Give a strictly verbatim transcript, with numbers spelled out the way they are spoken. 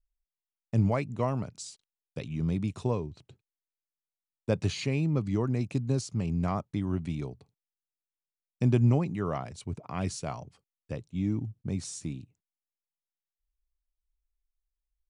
and white garments, that you may be clothed, that the shame of your nakedness may not be revealed. And anoint your eyes with eye salve, that you may see.